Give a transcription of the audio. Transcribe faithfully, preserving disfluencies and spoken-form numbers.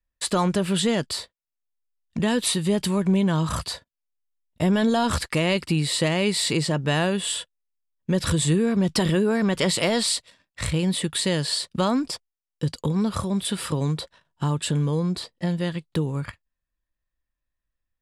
stand en verzet. Duitse wet wordt minacht. En men lacht, kijk, die Sijs is abuis. Met gezeur, met terreur, met S S, geen succes. Want het ondergrondse front houdt zijn mond en werkt door.